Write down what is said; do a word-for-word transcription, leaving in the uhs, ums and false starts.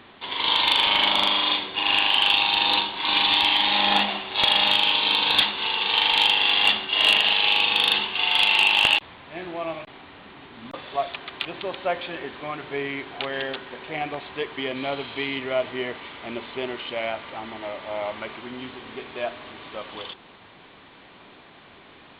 And what I'm like this little section is going to be where the candlestick be another bead right here, and the center shaft I'm going to uh, make it. We can use it to get depth and stuff with.